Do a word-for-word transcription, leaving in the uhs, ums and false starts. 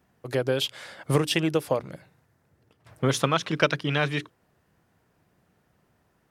Guedes wrócili do formy. Wiesz, to masz kilka takich nazwisk,